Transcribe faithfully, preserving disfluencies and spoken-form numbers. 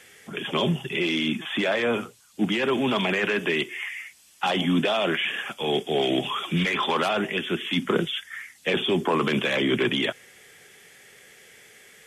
¿no? Y si hay, hubiera una manera de ayudar o, o mejorar esas cifras, eso probablemente ayudaría.